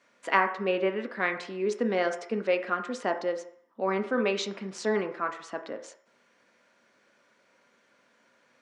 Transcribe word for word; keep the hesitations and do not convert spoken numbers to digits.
This act made it a crime to use the mails to convey contraceptives or information concerning contraceptives.